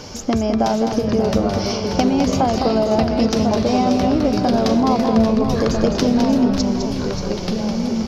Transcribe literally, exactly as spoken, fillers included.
İstemeye davet ediyorum. Emeğe saygı olarak videomu beğenmeyi ve kanalıma abone olup desteklemeyi unutmayın.